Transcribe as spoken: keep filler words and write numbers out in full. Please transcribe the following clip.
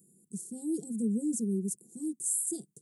The Fairy of the Rosary was quite sick,